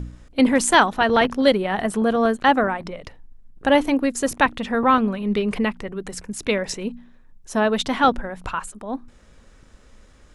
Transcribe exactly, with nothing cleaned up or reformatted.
In herself, I like Lydia as little as ever I did, but I think we've suspected her wrongly in being connected with this conspiracy, so I wish to help her if possible.